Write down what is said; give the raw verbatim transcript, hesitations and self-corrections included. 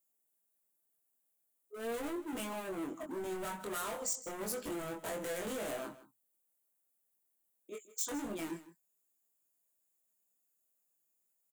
Eu, meu, meu atual esposo, que é o pai dela e ela. E sozinha.